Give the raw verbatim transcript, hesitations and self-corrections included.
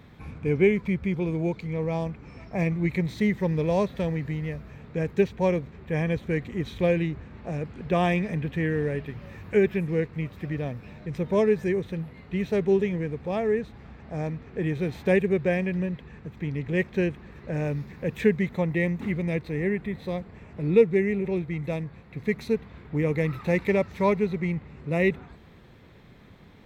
There are very few people that are walking around, and we can see from the last time we've been here that this part of Johannesburg is slowly uh, dying and deteriorating. Urgent work needs to be done. Insofar as the Usindiso building where the fire is, um, it is a state of abandonment. It's been neglected. Um, it should be condemned, even though it's a heritage site. A little, very little has been done to fix it. We are going to take it up. Charges have been laid.